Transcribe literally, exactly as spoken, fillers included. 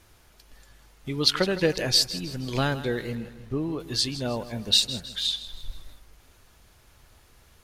He was credited as Stephen Lander in "Boo, Zino and the Snurks".